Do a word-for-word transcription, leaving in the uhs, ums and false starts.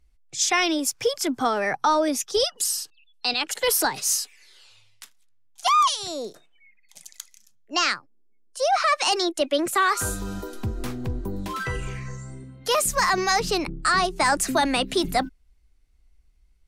Shiny's Pizza Parlor always keeps an extra slice. Yay! Now, do you have any dipping sauce? Guess what emotion I felt when my pizza